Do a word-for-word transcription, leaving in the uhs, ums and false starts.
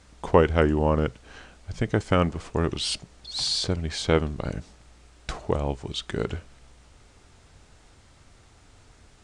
quite how you want it. I think I found before it was seventy-seven by twelve was good.